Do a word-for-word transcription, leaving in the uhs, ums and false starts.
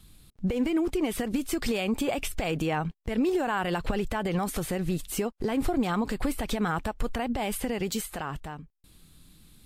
Benvenuti nel servizio clienti Expedia. Per migliorare la qualità del nostro servizio, la informiamo che questa chiamata potrebbe essere registrata.